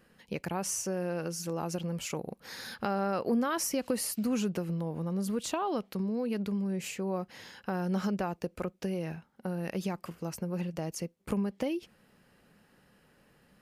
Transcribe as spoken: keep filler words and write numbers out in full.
якраз з лазерним шоу. У нас якось дуже давно вона не звучала, тому я думаю, що нагадати про те, як, власне, виглядає цей Прометей,